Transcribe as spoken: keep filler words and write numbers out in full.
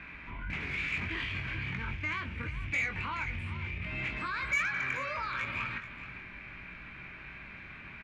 Not bad for spare parts.